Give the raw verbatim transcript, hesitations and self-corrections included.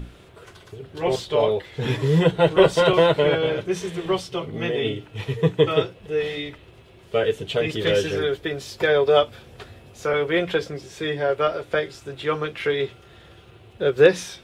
Rostock. Rostock. Uh, this is the Rostock Mini, but the but it's a chunky version. These pieces version. have been scaled up, so it'll be interesting to see how that affects the geometry of this.